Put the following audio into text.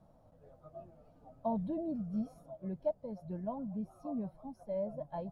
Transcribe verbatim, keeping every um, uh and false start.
En deux mille dix, le CAPES de langue des signes française a été